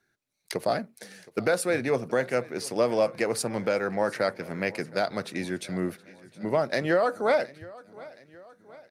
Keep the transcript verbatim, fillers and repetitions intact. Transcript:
Ko-Fi. The best way to deal with a breakup is to level up, get with someone better, more attractive, and make it that much easier to move move on. And you are correct.